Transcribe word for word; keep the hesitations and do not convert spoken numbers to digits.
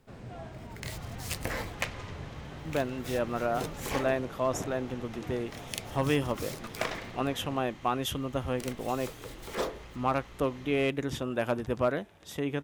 যে আপনারা স্যালাইন খাওয়া স্যালাইন কিন্তু দিতে হবেই হবে। অনেক সময় পানি শূন্যতা হয়ে কিন্তু অনেক মারাত্মক ডিহাইড্রেশন দেখা দিতে পারে, সেই ক্ষেত্রে